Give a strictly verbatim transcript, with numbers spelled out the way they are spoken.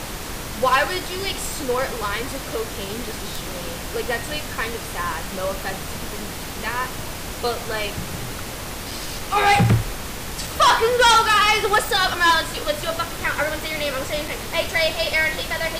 Why would you like snort lines of cocaine just to stream? Like that's like kind of sad. No offense to people who do that, but like, all right, let's fucking go, guys. What's up? I'm Alex. Let's do a fucking count. Everyone say your name. I'm saying your name. Hey Trey. Hey Aaron. Hey Feather. Hey